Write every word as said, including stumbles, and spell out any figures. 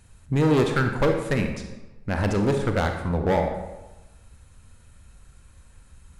Amelia turned quite faint, and I had to lift her back from the wall.